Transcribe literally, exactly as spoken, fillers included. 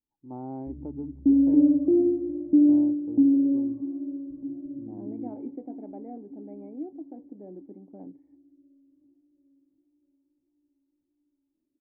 Mas tá dando tudo certo. Tá, tá dando tudo bem. Ah, legal. E você tá trabalhando também aí ou tá só estudando por enquanto?